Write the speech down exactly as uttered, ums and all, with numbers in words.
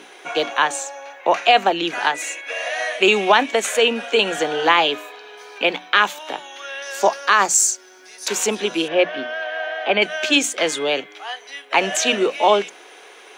get us or ever leave us. They want the same things in life and after for us to simply be happy and at peace as well, until we all